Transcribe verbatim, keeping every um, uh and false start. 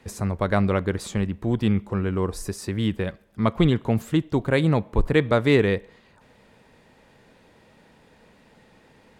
stanno pagando l'aggressione di Putin con le loro stesse vite. Ma quindi il conflitto ucraino potrebbe avere